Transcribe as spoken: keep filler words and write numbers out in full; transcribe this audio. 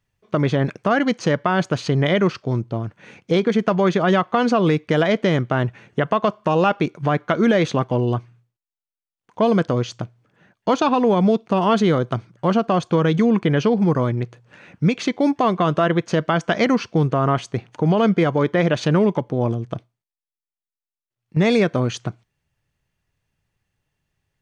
tarvitsee päästä sinne eduskuntaan. Eikö sitä voisi ajaa kansanliikkeellä eteenpäin ja pakottaa läpi vaikka yleislakolla? kolmetoista. Osa haluaa muuttaa asioita, osa taas tuoda julki ne suhmuroinnit. Miksi kumpaankaan tarvitsee päästä eduskuntaan asti, kun molempia voi tehdä sen ulkopuolelta? neljätoista.